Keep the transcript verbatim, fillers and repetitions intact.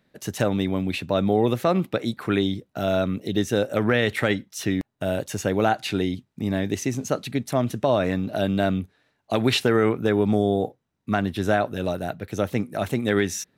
to tell me when we should buy more of the fund. But equally, um, it is a, a rare trait to uh, to say, well, actually, you know, this isn't such a good time to buy. And and um, I wish there were there were more managers out there like that, because I think I think there is